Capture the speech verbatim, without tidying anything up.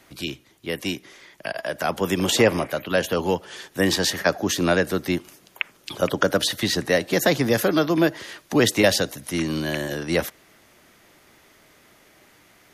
εκεί. Γιατί ε, από δημοσιεύματα, τουλάχιστον εγώ δεν σας είχα ακούσει να λέτε ότι θα το καταψηφίσετε. Και θα έχει ενδιαφέρον να δούμε πού εστιάσατε την ε, διαφορά.